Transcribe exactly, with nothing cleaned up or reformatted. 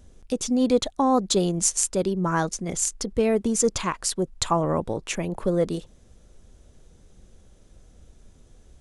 It needed all Jane's steady mildness to bear these attacks with tolerable tranquility.